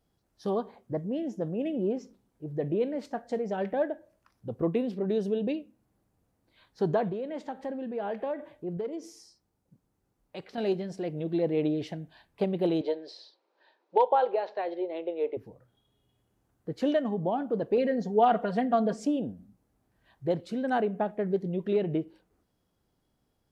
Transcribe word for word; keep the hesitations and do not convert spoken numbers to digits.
So that means the meaning is, if the D N A structure is altered, the proteins produced will be, so the D N A structure will be altered if there is external agents like nuclear radiation, chemical agents. Bhopal gas tragedy nineteen eighty-four. The children who born to the parents who are present on the scene, their children are impacted with nuclear